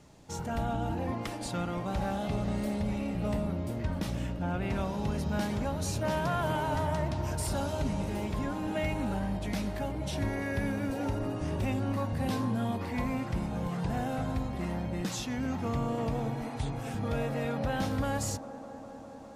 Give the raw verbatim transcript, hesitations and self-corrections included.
서로 바라보는 이곳 I will always by your side Sunny day you make my dream come true 행복한 너 그리고 나 우릴 비추고 With you by my side